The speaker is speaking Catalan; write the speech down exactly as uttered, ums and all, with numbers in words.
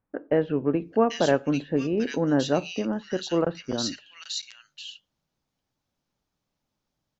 És obliqua per aconseguir unes òptimes circulacions.